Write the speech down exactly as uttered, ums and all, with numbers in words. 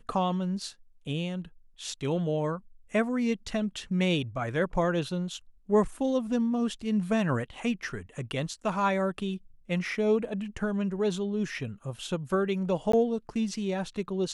commons, and, still more, every attempt made by their partisans were full of the most inveterate hatred against the hierarchy and showed a determined resolution of subverting the whole ecclesiastical